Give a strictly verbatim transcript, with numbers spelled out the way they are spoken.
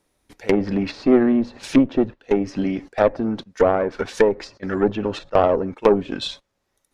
Paisley series featured Paisley patterned drive effects in original style enclosures.